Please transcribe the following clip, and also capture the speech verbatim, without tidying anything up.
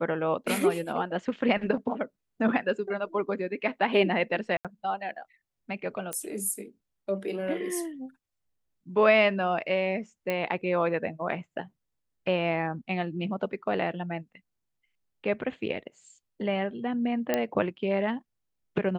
pero lo otro no, yo no voy a andar sufriendo por, no voy a andar sufriendo por cuestiones de que hasta ajenas de terceros. No, no, no, me quedo con lo otro. Sí, sí, opino lo mismo. Bueno, este, aquí hoy te tengo esta. Eh, en el mismo tópico de leer la mente. ¿Qué prefieres? ¿Leer la mente de cualquiera, pero no